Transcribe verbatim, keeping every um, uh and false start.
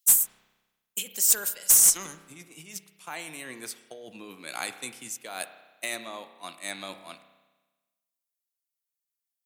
hit the surface. No, he, he's pioneering this whole movement. I think he's got ammo on ammo on